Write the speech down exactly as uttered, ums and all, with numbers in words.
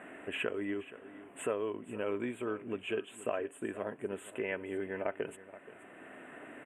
to show you. So, you know, these are legit sites. These aren't going to scam you. You're not going to